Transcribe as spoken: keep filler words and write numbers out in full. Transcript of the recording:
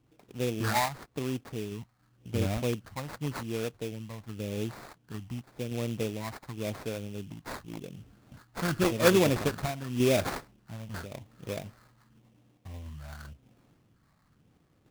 They lost three two. They yeah. played twice against Europe. They won both of those. They beat Finland. They lost to Russia, and then they beat Sweden. So everyone except Canada and U S I think so. Yeah. Oh man.